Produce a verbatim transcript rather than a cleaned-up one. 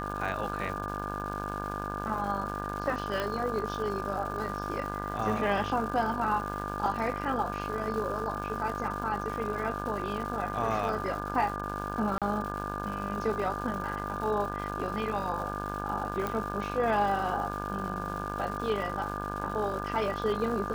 还 OK 吗？嗯，确实英语是一个问题，啊、就是上课的话，呃，还是看老师，有的老师他讲话就是有点口音，或者是说的比较快，啊、可能嗯就比较困难。然后有那种呃，比如说不是嗯本地人的，然后他也是英语这